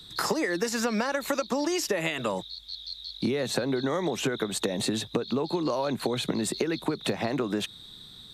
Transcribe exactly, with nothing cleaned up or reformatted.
Clear, this is a matter for the police to handle. Yes, under normal circumstances, but local law enforcement is ill-equipped to handle this.